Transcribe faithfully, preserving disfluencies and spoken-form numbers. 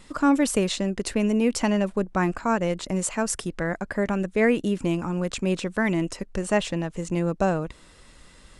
A conversation between the new tenant of Woodbine Cottage and his housekeeper occurred on the very evening on which Major Vernon took possession of his new abode.